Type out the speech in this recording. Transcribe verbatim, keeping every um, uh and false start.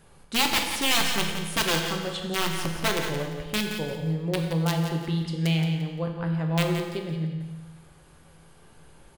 Do you have seriously considered how much more insupportable and painful an immortal life would be to man than what I have already given him?